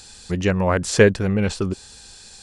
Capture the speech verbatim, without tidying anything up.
The General had said to the Minister,